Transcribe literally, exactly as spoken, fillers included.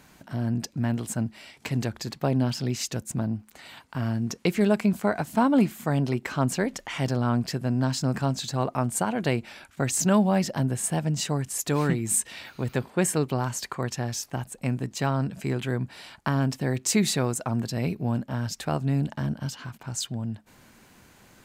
and Mendelssohn, conducted by Nathalie Stutzmann. And if you're looking for a family-friendly concert, head along to the National Concert Hall on Saturday for Snow White and the Seven Short Stories with the Whistle Blast Quartet. That's in the John Field Room. And there are two shows on the day, one at twelve noon and at half past one.